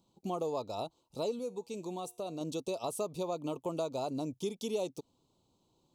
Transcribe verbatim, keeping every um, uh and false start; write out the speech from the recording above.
ಮಾಡುವಾಗ railway booking ಗುಮಾಸ್ತ ನನ್ನ ಜೊತೆ ಅಸಭ್ಯವಾಗಿ ನಡ್ಕೊಂಡಾಗ ನಂಗೆ ಕಿರಿಕಿರಿ ಆಯ್ತು.